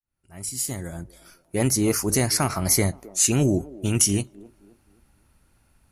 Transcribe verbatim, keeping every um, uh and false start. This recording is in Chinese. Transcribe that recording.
南溪县人，原籍福建上杭县，刑武，民籍。